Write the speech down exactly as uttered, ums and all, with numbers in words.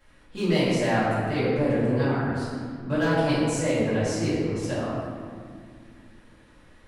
He makes out that they are better than ours, but I can't say that I see it myself.